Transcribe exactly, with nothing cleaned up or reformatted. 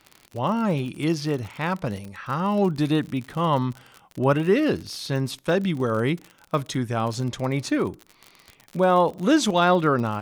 Why is it happening? How did it become what it is since February of two thousand twenty-two? Well, Liz Wilder and I